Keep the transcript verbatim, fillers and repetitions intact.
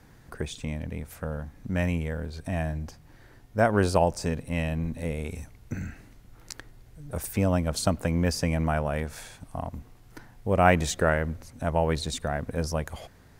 Christianity for many years, and that resulted in a, a feeling of something missing in my life. Um, what I described, I've always described as like